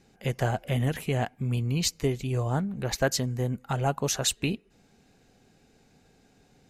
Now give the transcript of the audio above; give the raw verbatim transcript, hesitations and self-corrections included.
Eta energia ministerioan gastatzen den halako zazpi